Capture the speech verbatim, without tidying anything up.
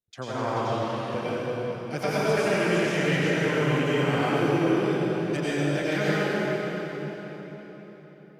terminology. I thought that was kind of interesting. And then that kind of